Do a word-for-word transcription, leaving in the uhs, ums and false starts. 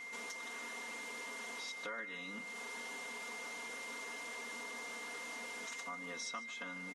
starting on the assumption